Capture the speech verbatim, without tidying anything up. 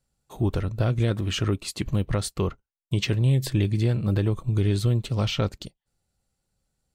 Хутор, да оглядывай широкий степной простор. Не чернеются ли где на далеком горизонте лошадки?